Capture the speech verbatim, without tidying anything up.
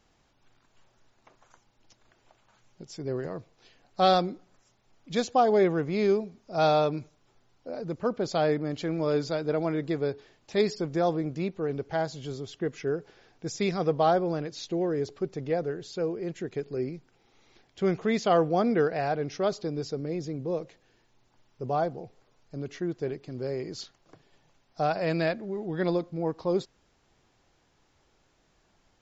Let's see, there we are. Um, just by way of review, um, the purpose I mentioned was that I wanted to give a taste of delving deeper into passages of Scripture to see how the Bible and its story is put together so intricately, to increase our wonder at and trust in this amazing book, the Bible, and the truth that it conveys. Uh, and that we're going to look more closely